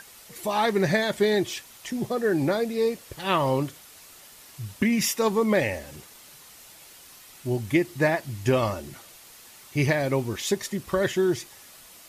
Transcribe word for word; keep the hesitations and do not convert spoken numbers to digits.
five and a half inch, two hundred ninety-eight pound beast of a man will get that done. He had over sixty pressures